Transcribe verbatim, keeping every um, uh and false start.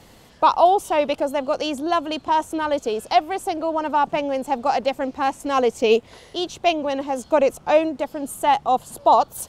but also because they've got these lovely personalities. Every single one of our penguins have got a different personality. Each penguin has got its own different set of spots